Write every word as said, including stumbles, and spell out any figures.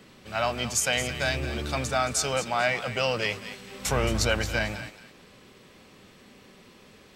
I don't need to say anything. When it comes down to it, my ability proves everything.